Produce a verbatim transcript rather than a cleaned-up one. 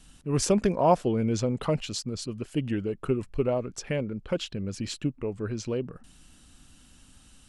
There was something awful in his unconsciousness of the figure that could have put out its hand and touched him as he stooped over his labor.